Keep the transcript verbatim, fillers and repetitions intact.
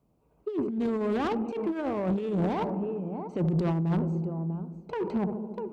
You've no right to go here, said the Dormouse. Don't talk.